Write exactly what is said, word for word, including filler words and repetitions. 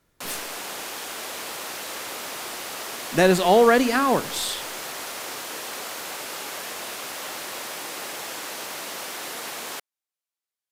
that is already ours.